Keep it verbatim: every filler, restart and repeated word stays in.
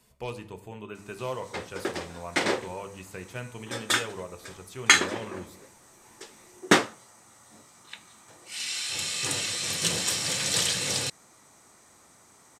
Apposito fondo del tesoro ha concesso dal novantotto a oggi seicento milioni di euro ad associazioni e onlus.